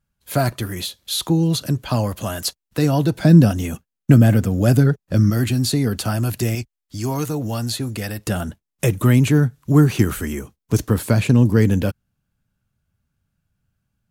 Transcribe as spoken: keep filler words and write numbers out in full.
Factories, schools, and power plants, they all depend on you. No matter the weather, emergency, or time of day, you're the ones who get it done. At Grainger, we're here for you with professional-grade industrial